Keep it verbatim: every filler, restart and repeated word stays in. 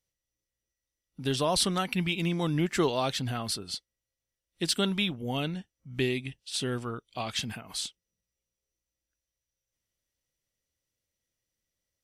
There's also not going to be any more neutral auction houses. It's going to be one big server auction house.